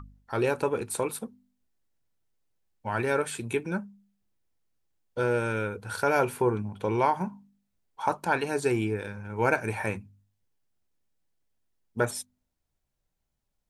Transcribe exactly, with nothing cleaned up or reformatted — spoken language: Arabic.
عليها طبقة صلصة وعليها رشة جبنة. آه، دخلها الفرن وطلعها، وحط عليها زي آه، ورق ريحان بس.